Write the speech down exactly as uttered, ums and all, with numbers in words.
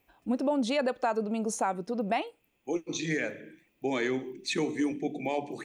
Muito bom dia, deputado Domingos Sávio, tudo bem? Bom dia. Bom, eu te ouvi um pouco mal porque